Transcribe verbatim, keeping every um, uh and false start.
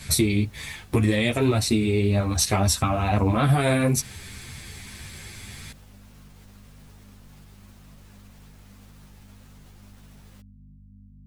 masih budidaya kan masih yang skala-skala rumahan.